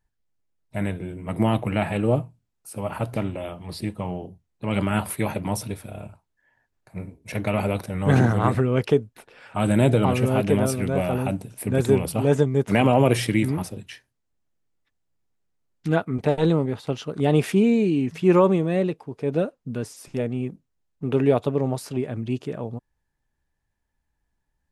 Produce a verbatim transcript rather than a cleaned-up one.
يعني المجموعة كلها حلوة، سواء حتى الموسيقى و طبعا كان معايا في واحد مصري، فكان مشجع الواحد أكتر إن هو يشوفه ليه. عمرو واكد. اه ده نادر لما أشوف عمرو حد واكد مصري قالوا لا يبقى خلاص، حد في البطولة، لازم صح؟ لازم من أيام ندخل. عمر الشريف ما م? حصلتش. لا متهيألي ما بيحصلش يعني، في في رامي مالك وكده بس يعني، دول يعتبروا مصري أمريكي أو